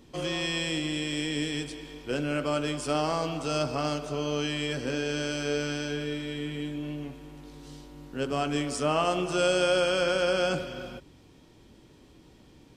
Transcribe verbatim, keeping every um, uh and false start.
Venerable Alexander HaKohen, Rabbi Alexander